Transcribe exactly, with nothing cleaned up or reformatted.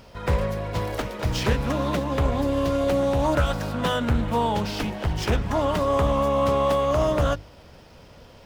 چه دورت من باشی چه